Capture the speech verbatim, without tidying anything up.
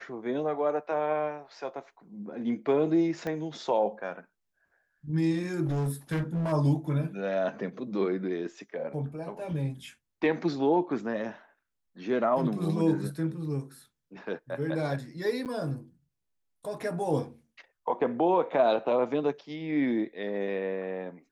chovendo, agora tá, o céu tá fic- limpando e saindo um sol, cara. Meu Deus, tempo maluco, né? É, tempo doido esse, cara. Completamente. Tempos loucos, né? Geral no Tempos mundo, loucos, né? tempos loucos. Verdade. E aí, mano? Qual que é a boa? Qual que é boa, cara? Tava vendo aqui. é,